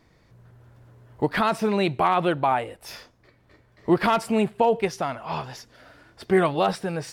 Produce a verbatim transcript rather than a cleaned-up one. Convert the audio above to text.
We're constantly bothered by it. We're constantly focused on, oh, this spirit of lust and this